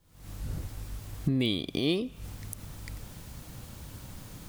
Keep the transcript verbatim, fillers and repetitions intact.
你